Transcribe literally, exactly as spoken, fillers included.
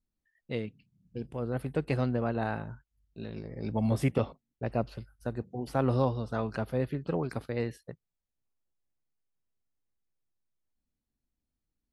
eh, el postrafiltro, que es donde va la, el, el bomboncito, la cápsula. O sea que puedo usar los dos, o sea, o el café de filtro o el café ese.